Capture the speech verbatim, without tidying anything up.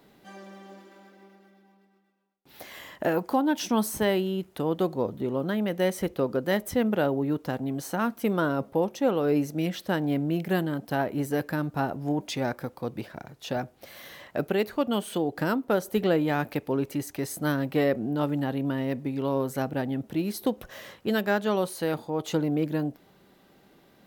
Konačno se i to dogodilo. Naime, desetog decembra u jutarnjim satima počelo je izmještanje migranata iz kampa Vučjak kod Bihaća. Prethodno su u kamp stigle jake policijske snage, novinarima je bilo zabranjen pristup i nagađalo se hoće li migranti